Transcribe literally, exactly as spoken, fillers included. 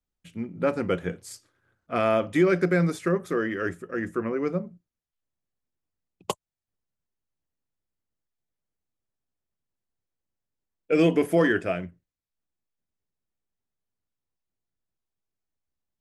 Nothing but hits. Uh, do you like the band The Strokes, or are you, are you, are you familiar with them? A little before your time.